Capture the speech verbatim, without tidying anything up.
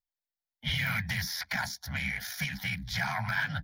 You disgust me, filthy German!